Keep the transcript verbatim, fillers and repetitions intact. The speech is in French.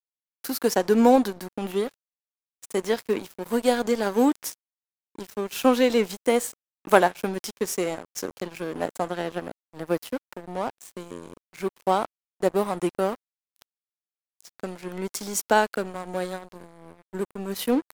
tout ce que ça demande de conduire. C'est-à-dire qu'il faut regarder la route, il faut changer les vitesses. Voilà, je me dis que c'est ce auquel je n'atteindrai jamais. La voiture, pour moi, c'est, je crois, d'abord un décor. Comme je ne l'utilise pas comme un moyen de locomotion,